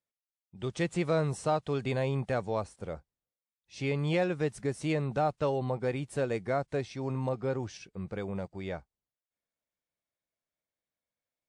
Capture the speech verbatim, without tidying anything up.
Duceți-vă în satul dinaintea voastră și în el veți găsi îndată o măgăriță legată și un măgăruș împreună cu ea.